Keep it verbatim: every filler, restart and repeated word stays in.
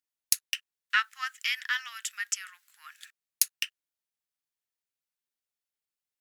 Apoth en alot matero kuon.